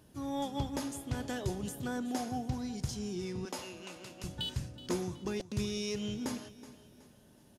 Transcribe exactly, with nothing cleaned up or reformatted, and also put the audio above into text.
អូនស្នេហ៍តែអូនស្នេហ៍មួយជីវិតទោះបីមាន